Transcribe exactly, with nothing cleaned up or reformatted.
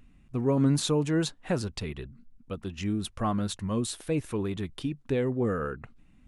The Roman soldiers hesitated, but the Jews promised most faithfully to keep their word.